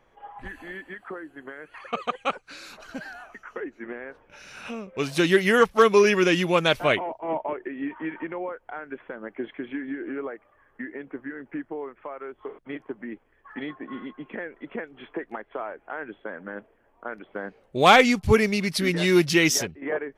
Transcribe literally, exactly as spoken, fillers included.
You, you, you're crazy, man. You're crazy, man. Well, so you're you're a firm believer that you won that fight. Oh, oh, oh you, you know what? I understand, man, because because you, you you're like you're interviewing people and fighters, so you need to be you need to you, you can't you can't just take my side. I understand, man. I understand. Why are you putting me between you, you and Jason? You got to